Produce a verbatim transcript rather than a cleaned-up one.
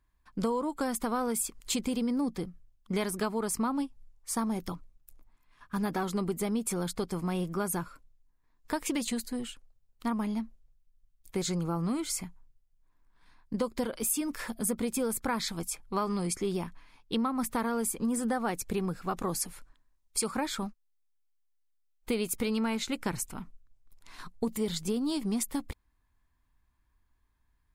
До урока оставалось четыре минуты. Для разговора с мамой самое то. Она, должно быть, заметила что-то в моих глазах. «Как себя чувствуешь?» «Нормально». «Ты же не волнуешься?» Доктор Сингх запретила спрашивать, волнуюсь ли я, и мама старалась не задавать прямых вопросов. «Всё хорошо». «Ты ведь принимаешь лекарства?» Утверждение вместо